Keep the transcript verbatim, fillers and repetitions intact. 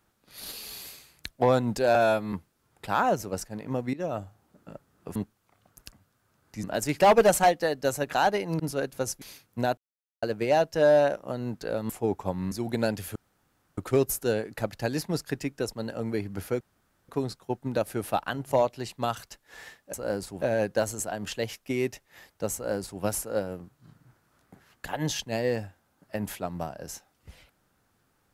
Und ähm, klar, sowas kann immer wieder äh, diesen, also ich glaube, dass halt, dass er gerade in so etwas wie nationale Werte und ähm, vorkommen, sogenannte verkürzte Kapitalismuskritik, dass man irgendwelche Bevölkerungsgruppen dafür verantwortlich macht, dass, äh, so, äh, dass es einem schlecht geht, dass äh, sowas äh, ganz schnell entflammbar ist.